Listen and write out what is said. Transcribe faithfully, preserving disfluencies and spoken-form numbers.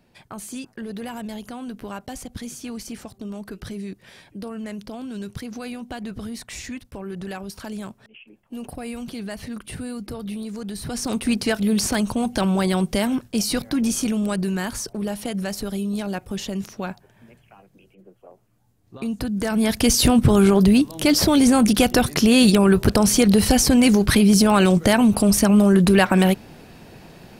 Ainsi, le dollar américain ne pourra pas s'apprécier aussi fortement que prévu. Dans le même temps, nous ne prévoyons pas de brusque chute pour le dollar australien. Nous croyons qu'il va fluctuer autour du niveau de soixante-huit virgule cinquante à moyen terme et surtout d'ici le mois de mars où la Fed va se réunir la prochaine fois. Une toute dernière question pour aujourd'hui. Quels sont les indicateurs clés ayant le potentiel de façonner vos prévisions à long terme concernant le dollar américain ?